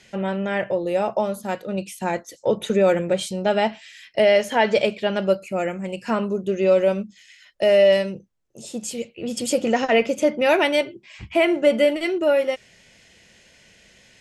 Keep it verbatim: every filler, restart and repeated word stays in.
zamanlar oluyor. on saat, on iki saat oturuyorum başında ve e, sadece ekrana bakıyorum. Hani kambur duruyorum. E, hiç hiçbir şekilde hareket etmiyorum. Hani hem bedenim böyle